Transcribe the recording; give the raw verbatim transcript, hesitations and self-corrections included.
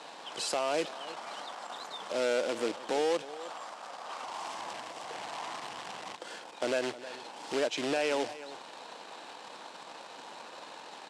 the side uh, of the board, and then we actually nail